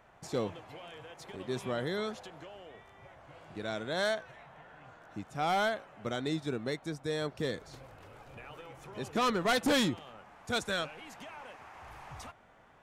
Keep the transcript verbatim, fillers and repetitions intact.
So take this right here. Get out of that. He tired, but I need you to make this damn catch. It's coming right to you. Touchdown.